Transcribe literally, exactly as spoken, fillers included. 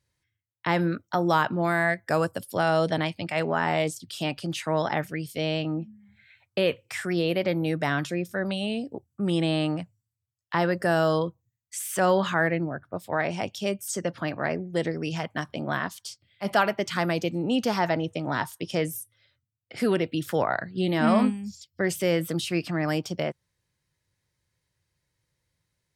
I'm a lot more go with the flow than I think I was. You can't control everything. It created a new boundary for me, meaning I would go so hard in work before I had kids to the point where I literally had nothing left. I thought at the time I didn't need to have anything left because who would it be for, you know? Mm. Versus, I'm sure you can relate to this.